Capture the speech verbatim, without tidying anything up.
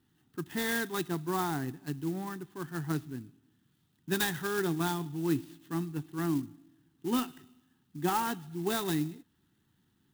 prepared like a bride adorned for her husband. Then I heard a loud voice from the throne. Look, God's dwelling